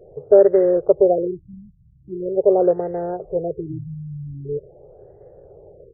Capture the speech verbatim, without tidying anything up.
Doctor de Cope Valencia, y luego con la alemana que no tiene.